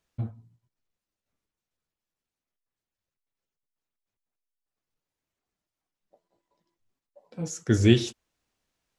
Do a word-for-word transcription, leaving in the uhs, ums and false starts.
Das Gesicht